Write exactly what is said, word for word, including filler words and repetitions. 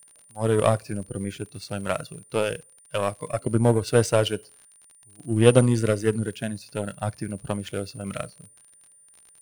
moraju aktivno promišljati o svojem razvoju. To je, evo, ako, ako bi mogao sve sažeti u jedan izraz, jednu rečenicu, to je aktivno promišljaju o svojem razvoju.